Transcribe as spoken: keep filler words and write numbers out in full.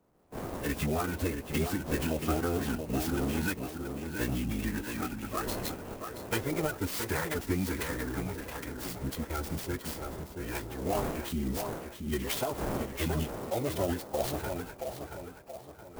And if you wanted to take, take digital photos and listen to music, then you needed a few other devices. I think about the stack of things that you're going to come with in two thousand six. You had your wallet, your keys, you had your cell phone, and then you almost always also had it.